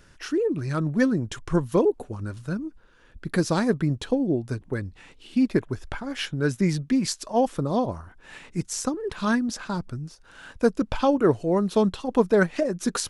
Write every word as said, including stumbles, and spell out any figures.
extremely unwilling to provoke one of them, because I have been told that when heated with passion, as these beasts often are, it sometimes happens that the powder horns on top of their heads explode.